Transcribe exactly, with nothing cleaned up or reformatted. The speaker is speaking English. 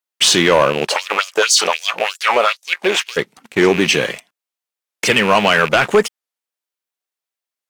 C R. We'll talk about this and a lot more coming up. Quick news break. K O B J. Kenny Romeyer back with you.